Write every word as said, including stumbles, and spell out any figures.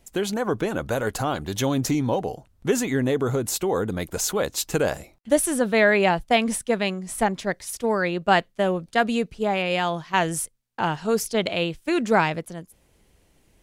There's never been a better time to join T-Mobile. Visit your neighborhood store to make the switch today. This is a very uh, Thanksgiving-centric story, but the W P I A L has uh, hosted a food drive. It's an